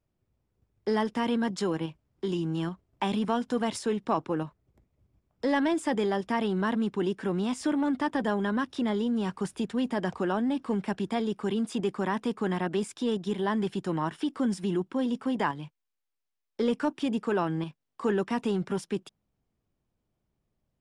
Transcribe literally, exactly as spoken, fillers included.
L'altare maggiore, ligneo, è rivolto verso il popolo. La mensa dell'altare in marmi policromi è sormontata da una macchina lignea costituita da colonne con capitelli corinzi decorate con arabeschi e ghirlande fitomorfi con sviluppo elicoidale. Le coppie di colonne, collocate in prospettiva,